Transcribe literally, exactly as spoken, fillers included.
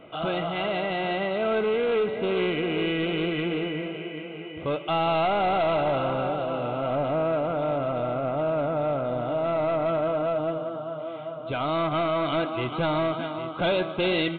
है और सिर्फ आप जहाँ जहाँ खत